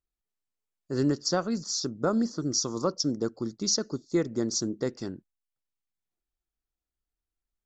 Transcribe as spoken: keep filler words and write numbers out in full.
D netta i d ssebba mi temsebḍa d temddakelt-is akked tirga-nsent akken.